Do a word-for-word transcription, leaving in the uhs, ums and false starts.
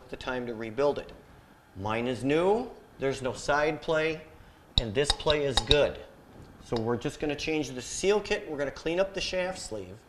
the time to rebuild it. Mine is new, there's no side play, and this play is good. So we're just going to change the seal kit. We're going to clean up the shaft sleeve.